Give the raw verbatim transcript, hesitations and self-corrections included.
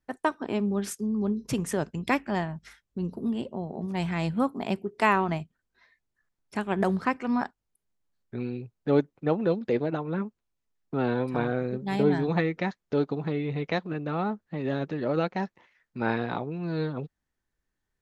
Cắt tóc em muốn muốn chỉnh sửa tính cách là mình cũng nghĩ ồ ông này hài hước này, e quy cao này, chắc là đông khách lắm ạ. Ừ, tôi đúng đúng tiệm ở đông lắm, mà Trời mà biết ngay tôi cũng mà. hay cắt, tôi cũng hay hay cắt lên đó, hay ra tới chỗ đó cắt, mà ổng ổng